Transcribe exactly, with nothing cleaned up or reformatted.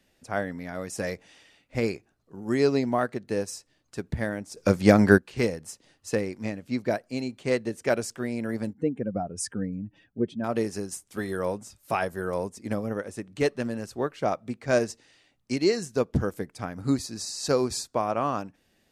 hiring me, I always say, hey, really market this to parents of younger kids. Say, man, if you've got any kid that's got a screen or even thinking about a screen, which nowadays is three-year-olds, five-year-olds, you know, whatever. I said, get them in this workshop because it is the perfect time. Hoos is so spot on.